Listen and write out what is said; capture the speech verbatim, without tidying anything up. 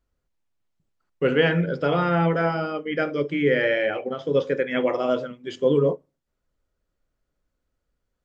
Pues bien, estaba ahora mirando aquí eh, algunas fotos que tenía guardadas en un disco duro